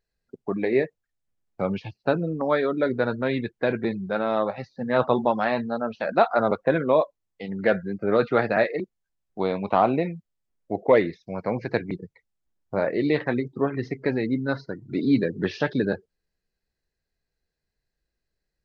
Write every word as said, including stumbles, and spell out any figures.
في الكليه. فمش هستنى ان هو يقول لك ده انا دماغي بتتربن، ده انا بحس ان هي طالبه معايا ان انا مش ع- لا، انا بتكلم اللي هو يعني بجد انت دلوقتي واحد عاقل ومتعلم وكويس ومتعوب في تربيتك، فايه اللي يخليك تروح لسكه زي دي بنفسك بايدك بالشكل ده؟